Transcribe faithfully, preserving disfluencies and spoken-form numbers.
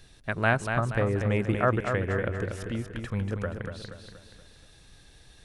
At last Pompey is made the arbitrator of the dispute between the brothers.